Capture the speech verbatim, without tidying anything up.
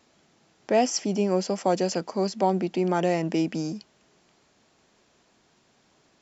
breastfeeding also forges a close bond between mother and baby